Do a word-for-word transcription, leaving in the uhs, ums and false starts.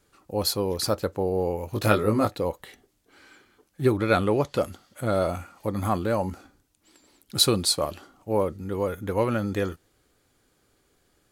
Och så satt jag på hotellrummet och gjorde den låten. Uh, och den handlade om Sundsvall. Och det var, det var väl en del